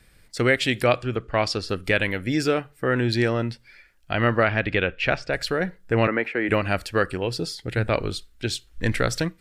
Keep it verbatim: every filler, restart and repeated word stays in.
So we actually got through the process of getting a visa for New Zealand. I remember I had to get a chest x-ray. They want to make sure you don't have tuberculosis, which I thought was just interesting.